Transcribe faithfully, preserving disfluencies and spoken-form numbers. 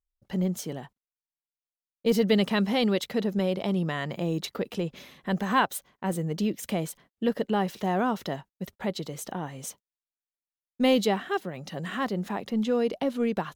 Peninsula. It had been a campaign which could have made any man age quickly, and perhaps, as in the Duke's case, look at life thereafter with prejudiced eyes. Major Haverington had in fact enjoyed every battle